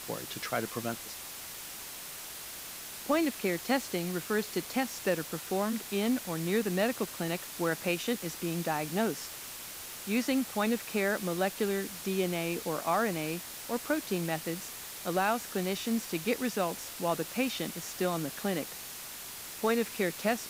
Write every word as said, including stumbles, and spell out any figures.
laboratory to try to prevent this. Point-of-care testing refers to tests that are performed in or near the medical clinic where a patient is being diagnosed. Using point-of-care molecular D N A or R N A or protein methods allows clinicians to get results while the patient is still in the clinic. Point-of-care tests